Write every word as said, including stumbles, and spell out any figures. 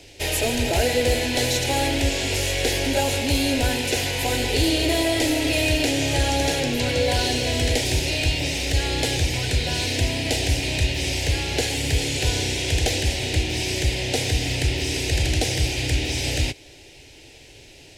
Zum goldenen Strand, doch niemand von ihnen ging an Land.